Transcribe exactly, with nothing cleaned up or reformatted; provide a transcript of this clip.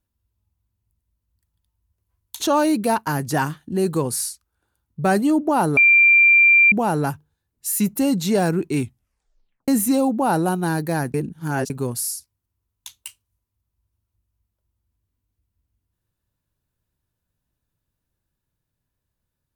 Chọọ ịga Ajah, Lagos: Banye ụgbọala ụgbọala site G R A n'ezie ụgbọala na-aga Ajah, Lagos.